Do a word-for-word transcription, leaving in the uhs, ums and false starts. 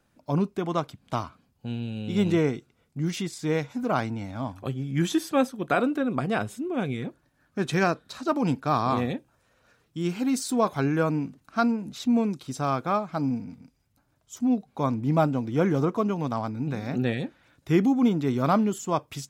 어느 때보다 깊다. 음. 이게 이제 뉴시스의 헤드라인이에요. 어, 이 뉴시스만 쓰고 다른 데는 많이 안 쓴 모양이에요? 제가 찾아보니까 예. 이 해리스와 관련한 신문 기사가 한 이십 건 미만 정도, 십팔 건 정도 나왔는데 네. 대부분이 이제 연합뉴스와 비슷